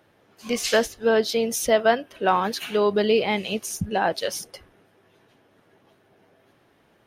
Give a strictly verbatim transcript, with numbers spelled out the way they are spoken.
This was Virgin's seventh launch globally and its largest.